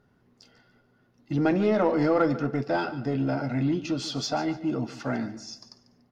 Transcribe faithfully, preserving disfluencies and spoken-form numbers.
Il maniero è ora di proprietà della Religious Society of France.